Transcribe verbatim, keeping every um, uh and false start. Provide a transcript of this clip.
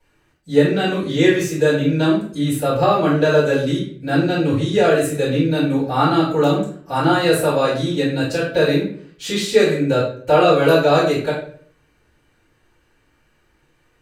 ಎನ್ನನು ಏವಿಸಿದ ನಿನ್ನಂ ಈ ಸಭಾಮಂಡಲದಲ್ಲಿ ನನ್ನನ್ನು ಹೀಯಾಳಿಸಿದ ನಿನ್ನನ್ನು ಆನಾಕುಳಂ ಅನಾಯಸವಾಗಿ ಎನ್ನ ಚಟ್ಟರಿಂ ಶಿಷ್ಯರಿಂದ ತಳವೆಳಗಾಗೆ ಕ